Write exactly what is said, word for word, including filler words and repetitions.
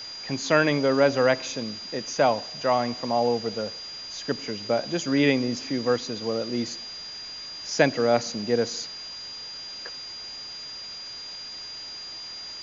concerning the resurrection itself, drawing from all over the Scriptures. But just reading these few verses will at least center us and get us